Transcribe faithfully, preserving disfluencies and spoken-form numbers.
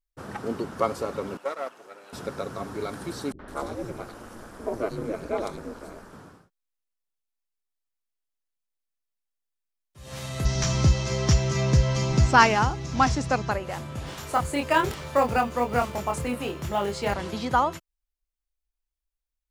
untuk bangsa dan negara, bukan hanya sekedar tampilan fisik. Salahnya di mana? Fondasi yang dalam. Saya Magister Tarigan. Saksikan program-program Kompas T V melalui siaran digital,